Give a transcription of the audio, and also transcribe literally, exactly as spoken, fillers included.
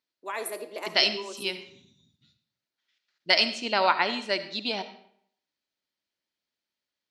وعايزه اجيب لاهلي ده انت ده انت لو عايزه تجيبي